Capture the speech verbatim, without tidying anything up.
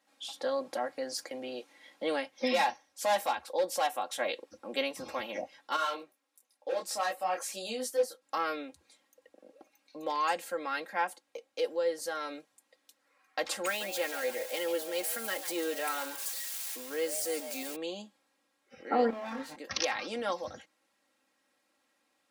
Still dark as can be. Anyway, yeah, Sly Fox, old Sly Fox, right. I'm getting to the point here. Um, old Sly Fox, he used this um, mod for Minecraft. It, it was um, a terrain generator, and it was made from that dude, um, Rizigumi. Oh, yeah? Yeah, you know what.